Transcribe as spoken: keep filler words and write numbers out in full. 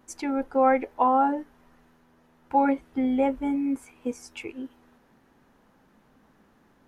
to record all Porthleven's history.